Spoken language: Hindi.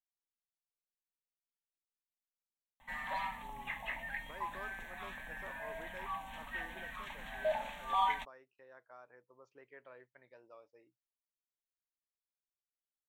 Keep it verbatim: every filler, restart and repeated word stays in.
भाई एक और मतलब ऐसा हॉबी टाइप आपको ये भी लगता है क्या कि यार अगर कोई बाइक है या कार है तो बस लेके ड्राइव पे निकल जाओ ऐसे ही?